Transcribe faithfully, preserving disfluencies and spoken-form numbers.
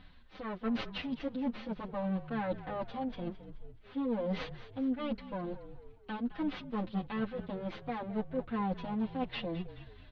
Servants treated youths of a Bonaparte are attentive, serious, and grateful, and consequently everything is done with propriety and affection.